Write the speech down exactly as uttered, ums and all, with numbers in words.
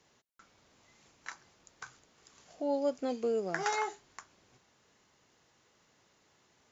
холодно было